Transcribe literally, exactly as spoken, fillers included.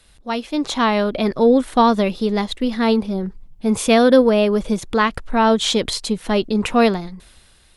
wife and child and old father he left behind him, and sailed away with his black-prowed ships to fight in Troyland.